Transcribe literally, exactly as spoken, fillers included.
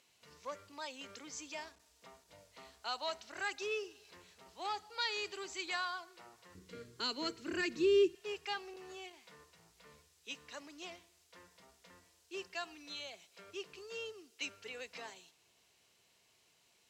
Вот мои друзья, а вот враги, вот мои друзья, а вот враги. И ко мне, и ко мне, и ко мне, и к ним ты привыкай.